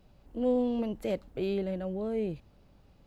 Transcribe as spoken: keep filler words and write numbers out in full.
มึงมันเจ็ดปีเลยนะเว้ย